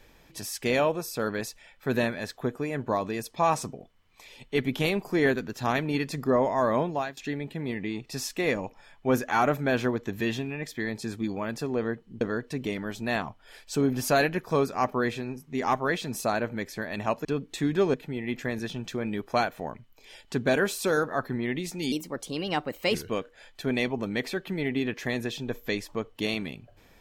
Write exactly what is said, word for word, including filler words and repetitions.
to scale the service for them as quickly and broadly as possible. It became clear that the time needed to grow our own live streaming community to scale was out of measure with the vision and experiences we wanted to deliver, deliver to gamers now. So we've decided to close operations, the operations side of Mixer and help the to deliver community transition to a new platform. To better serve our community's needs, we're teaming up with Facebook to enable the Mixer community to transition to Facebook gaming.